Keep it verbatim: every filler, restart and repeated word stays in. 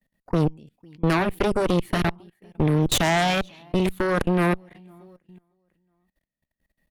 quindi non il frigorifero, non c'è il forno,